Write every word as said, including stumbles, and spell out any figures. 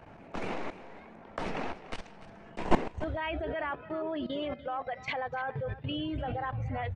तो गाइस अगर आपको ये व्लॉग अच्छा लगा तो प्लीज़ अगर आप इस